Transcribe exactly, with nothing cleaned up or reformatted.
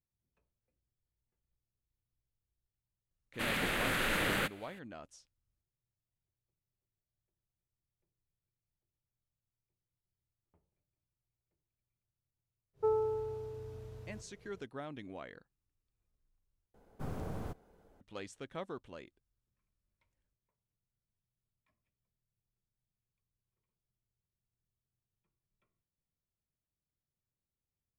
Connect the parts to the wire nuts. And secure the grounding wire. Place the cover plate.